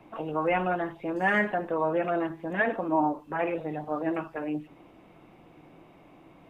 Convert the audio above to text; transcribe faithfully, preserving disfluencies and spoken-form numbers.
el gobierno nacional, tanto el gobierno nacional como varios de los gobiernos provinciales,